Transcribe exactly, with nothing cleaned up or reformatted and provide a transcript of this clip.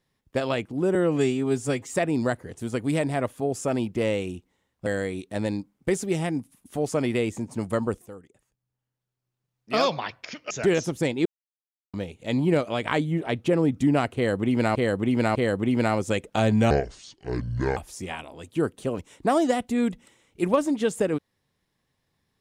that like literally it was like setting records. It was like we hadn't had a full sunny day, Larry, and then basically we hadn't full sunny day since November thirtieth. Yep. Oh my God. Dude, that's what I'm saying. It was me. And you know, like I I generally do not care, but even I care, but even I care, but even I was like, enough, enough, Seattle. Like you're killing me. Not only that, dude, it wasn't just that it was